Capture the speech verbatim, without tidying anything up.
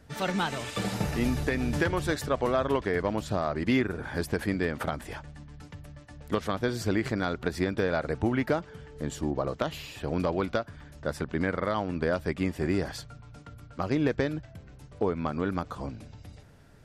Informado. Intentemos extrapolar lo que vamos a vivir este finde en Francia. Los franceses eligen al presidente de la República en su balotage, segunda vuelta, tras el primer round de hace quince días. Marine Le Pen o Emmanuel Macron.